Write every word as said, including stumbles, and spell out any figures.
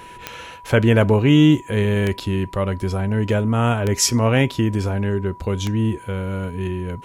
Fabien Laborie, euh, qui est product designer également. Alexis Morin, qui est designer de produits euh, et